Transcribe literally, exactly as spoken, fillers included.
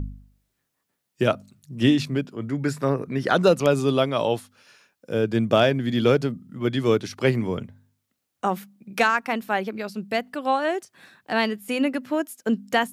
Ja, gehe ich mit. Und du bist noch nicht ansatzweise so lange auf äh, den Beinen wie die Leute, über die wir heute sprechen wollen. Auf gar keinen Fall. Ich habe mich aus dem Bett gerollt, meine Zähne geputzt und das